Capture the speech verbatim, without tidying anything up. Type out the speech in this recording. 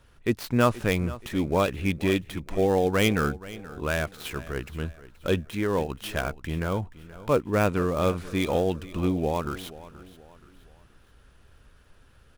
It's nothing to what he did to poor old Reynard, laughed Sir Bridgman. A dear old chap, you know, but rather of the old blue waters.